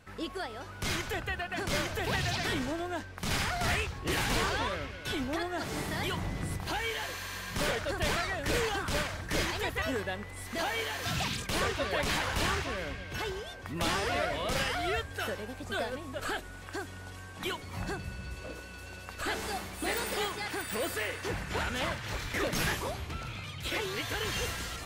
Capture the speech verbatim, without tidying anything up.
行くわよ。ててててててて着物が。はい。着物が。よ。スパイラル。ちょいと手加減。油断スパイラル。ちょいと手加減。はい。まあほら言った。それだけじゃダメ。よ。ハッと戻ってらっしゃい。通せ。ダメ。こっちだ。ケミカル。